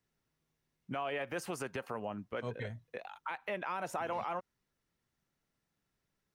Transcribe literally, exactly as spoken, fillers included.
No, yeah, this was a different one, but okay. Uh, I, and honest, I don't, I don't.